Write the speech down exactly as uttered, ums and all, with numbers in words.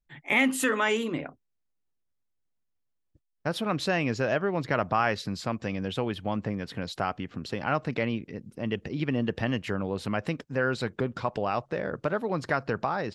Answer my email. That's what I'm saying, is that everyone's got a bias in something, and there's always one thing that's going to stop you from saying. I don't think any, and even independent journalism, I think there's a good couple out there, but everyone's got their bias.